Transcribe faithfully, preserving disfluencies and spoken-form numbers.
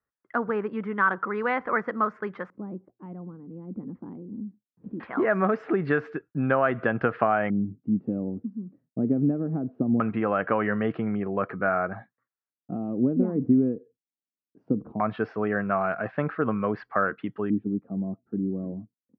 a way that you do not agree with, or is it mostly just like, I don't want any identifying details? Yeah, mostly just no identifying details. Mm-hmm. Like, I've never had someone be like, oh, you're making me look bad. Uh, whether yeah. I do it subconsciously or not, I think for the most part, people usually come off pretty well.